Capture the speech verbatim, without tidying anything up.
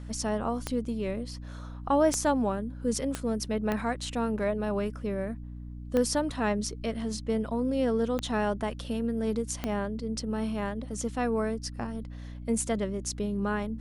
I sighed all through the years, always someone whose influence made my heart stronger and my way clearer, though sometimes it has been only a little child that came and laid its hand into my hand as if I were its guide, instead of its being mine.